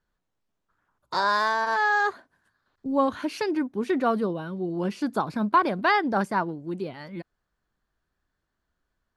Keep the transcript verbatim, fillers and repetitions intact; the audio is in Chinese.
啊，我还甚至不是朝九晚五，我是早上八点半到下午五点。